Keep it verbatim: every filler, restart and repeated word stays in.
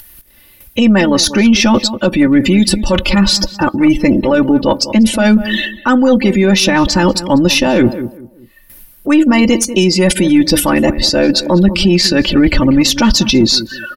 Email a screenshot of your review to podcast at rethink global dot info and we'll give you a shout out on the show. We've made it easier for you to find episodes on the key circular economy strategies,